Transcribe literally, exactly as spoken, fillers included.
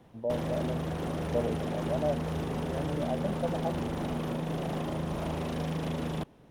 باقعد فعلًا بابعد عن أنا يعني عشان كذا حاجة.